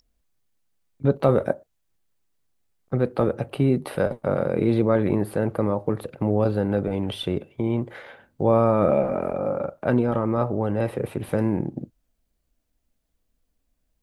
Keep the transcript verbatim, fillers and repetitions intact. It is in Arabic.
بالطبع. بالطبع أكيد، فيجب على الإنسان كما قلت الموازنة بين الشيئين، وأن يرى ما هو نافع في الفن.